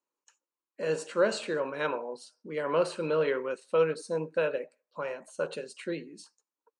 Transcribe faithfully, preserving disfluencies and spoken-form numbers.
As terrestrial mammals, we are most familiar with photosynthetic plants such as trees.